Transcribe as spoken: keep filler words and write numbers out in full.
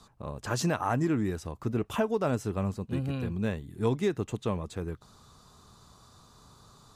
어, 자신의 안위를 위해서 그들을 팔고 다녔을 가능성도 있기 음흠. 때문에 여기에 더 초점을 맞춰야 될 것 같습니다.